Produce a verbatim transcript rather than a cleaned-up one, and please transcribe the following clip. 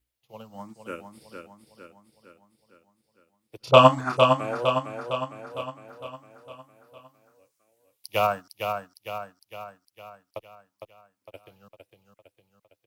twenty-one, twenty-one, twenty-one, twenty-one, twenty-one. The tongue, tongue, tongue, tongue, tongue, tongue, tongue. Guys, guys, guys, guys, guys, guys, guys, guys, in your, in your, in your,